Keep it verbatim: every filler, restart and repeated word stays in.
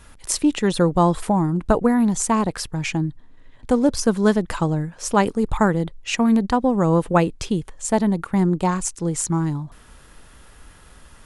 Its features are well-formed, but wearing a sad expression. The lips of livid color, slightly parted, showing a double row of white teeth set in a grim, ghastly smile.